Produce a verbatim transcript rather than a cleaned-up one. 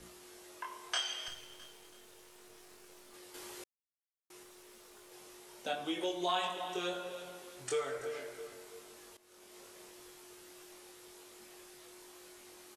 Then we will line the burner.